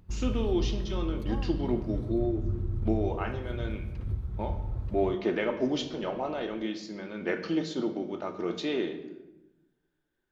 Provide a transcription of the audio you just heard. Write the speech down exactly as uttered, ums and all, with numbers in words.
수도 심지어는 유튜브로 보고 뭐 아니면은 어? 뭐 이렇게 내가 보고 싶은 영화나 이런 게 있으면은 넷플릭스로 보고 다 그러지.